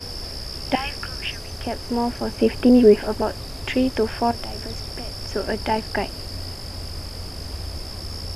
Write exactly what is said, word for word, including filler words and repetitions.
Dive crew should be kept more for safety with about three to four divers paired to a dive guide.